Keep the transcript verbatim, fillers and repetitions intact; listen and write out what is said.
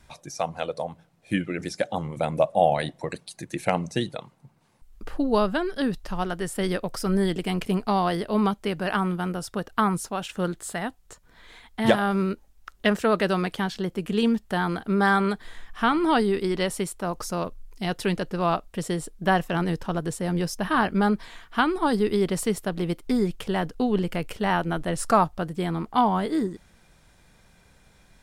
i samhället om hur vi ska använda A I på riktigt i framtiden. Påven uttalade sig ju också nyligen kring A I om att det bör användas på ett ansvarsfullt sätt. Ja. Um, en fråga då med kanske lite glimten, men han har ju i det sista också, jag tror inte att det var precis därför han uttalade sig om just det här, men han har ju i det sista blivit iklädd olika klädnader skapade genom A I.